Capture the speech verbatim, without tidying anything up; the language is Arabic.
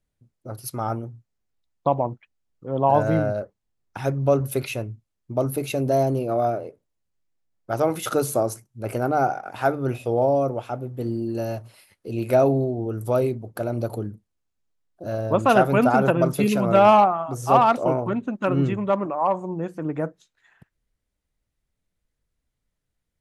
لو تسمع عنه. طبعا. العظيم. أه احب بالب فيكشن. بالب فيكشن ده يعني هو طبعا مفيش قصة أصلا، لكن أنا حابب الحوار وحابب ال- الجو والفايب والكلام ده كله. أه مش مثلا عارف أنت كوينتين عارف بالب فيكشن تارنتينو ولا ده، لأ؟ اه بالظبط عارفه، اه. كوينتين تارنتينو امم ده من اعظم الناس اللي جت